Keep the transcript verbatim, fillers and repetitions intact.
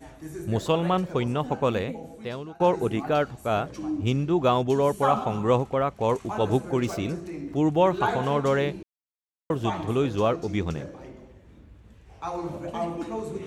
মুছলমান সৈন্যসকলে তেওঁলোকৰ অধিকাৰ থকা হিন্দু গাঁওবোৰৰ পৰা সংগ্ৰহ কৰা কৰ উপভোগ কৰিছিল, পূৰ্বৰ শাসনৰ দৰে যুদ্ধলৈ যোৱাৰ অবিহনে।